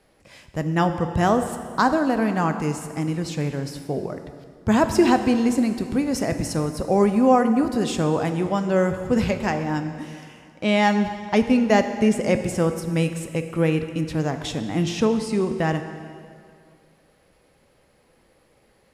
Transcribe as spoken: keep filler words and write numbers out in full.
that now propels other lettering artists and illustrators forward. Perhaps you have been listening to previous episodes, or you are new to the show and you wonder who the heck I am. And I think that this episode makes a great introduction and shows you that